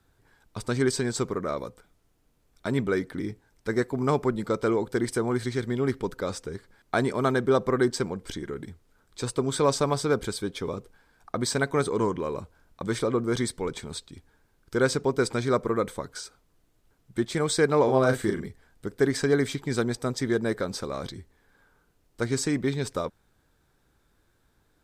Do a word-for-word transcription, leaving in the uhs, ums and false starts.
a snažili se něco prodávat. Ani Blakely, tak jako mnoho podnikatelů, o kterých jste mohli slyšet v minulých podcastech, ani ona nebyla prodejcem od přírody. Často musela sama sebe přesvědčovat, aby se nakonec odhodlala a vešla do dveří společnosti, které se poté snažila prodat fax. Většinou se jednalo o malé firmy, ve kterých seděli všichni zaměstnanci v jedné kanceláři. Takže se jí běžně stávalo,